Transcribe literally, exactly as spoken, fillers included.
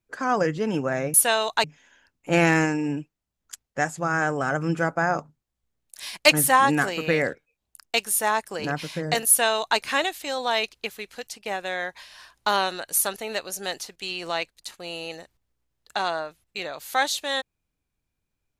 college anyway. So I and that's why a lot of them drop out. It's not exactly. prepared. Exactly. Not prepared. And so I kind of feel like if we put together um, something that was meant to be like between uh, you know, freshman